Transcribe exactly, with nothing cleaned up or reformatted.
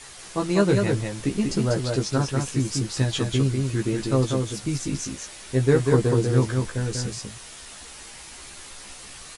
On the other hand, the intellect does not receive substantial gain through the intelligent species, and therefore there is no comparison.